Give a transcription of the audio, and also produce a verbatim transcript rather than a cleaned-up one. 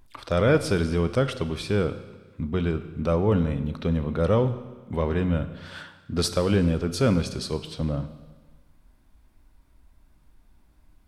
Вторая цель – сделать так, чтобы все были довольны, никто не выгорал во время доставления этой ценности, собственно.